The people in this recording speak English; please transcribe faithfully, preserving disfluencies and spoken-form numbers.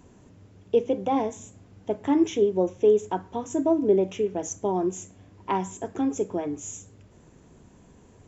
If it does, the country will face a possible military response as a consequence.